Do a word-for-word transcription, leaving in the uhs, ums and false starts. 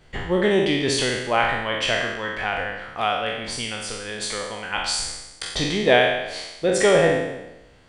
we're going to do this sort of black and white checkerboard pattern, uh, like we've seen on some of the historical maps. To do that, let's go ahead